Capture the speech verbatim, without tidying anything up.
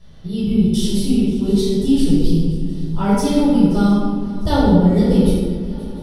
利率持续维持低水平，而揭露率高，但我们仍得